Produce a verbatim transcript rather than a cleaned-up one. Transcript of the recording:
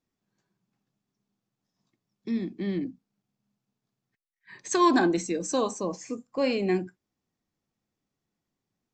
うんうん。そうなんですよ。そうそう。すっごいなんか